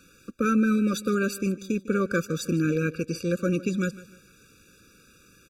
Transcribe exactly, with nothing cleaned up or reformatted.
Πάμε όμως τώρα στην Κύπρο, καθώς στην άλλη άκρη της τηλεφωνικής μας